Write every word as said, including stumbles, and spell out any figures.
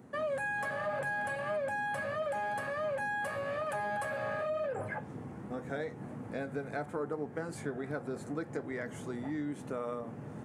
Okay, and then after our double bends here, we have this lick that we actually used uh,